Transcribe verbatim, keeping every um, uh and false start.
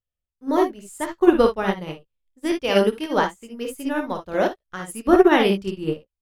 মই বিশ্বাস কৰিব পৰা নাই যে তেওঁলোকে ৱাচিং মেচিনৰ মটৰত আজীৱন ৱাৰেণ্টি দিয়ে।